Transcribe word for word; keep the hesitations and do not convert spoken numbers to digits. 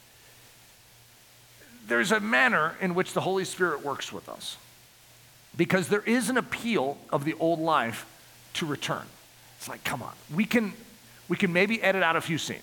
There's a manner in which the Holy Spirit works with us, because there is an appeal of the old life to return. It's like, come on, we can we can maybe edit out a few scenes.